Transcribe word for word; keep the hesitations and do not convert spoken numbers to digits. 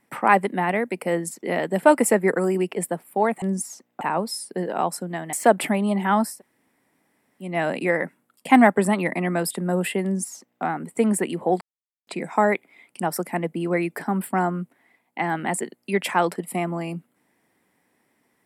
private matter because uh, the focus of your early week is the fourth house, also known as subterranean house. You know, your can represent your innermost emotions, um, things that you hold to your heart. Can also kind of be where you come from um, as a, your childhood family.